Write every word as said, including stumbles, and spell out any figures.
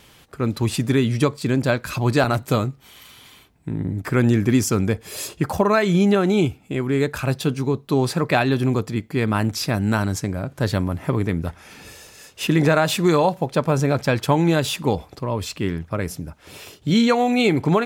그런 도시들의 유적지는 잘 가보지 않았던 음, 그런 일들이 있었는데 이 코로나 이 년이 우리에게 가르쳐주고 또 새롭게 알려주는 것들이 꽤 많지 않나 하는 생각 다시 한번 해보게 됩니다. 힐링 잘 하시고요. 복잡한 생각 잘 정리하시고 돌아오시길 바라겠습니다. 이영옥님 굿모닝.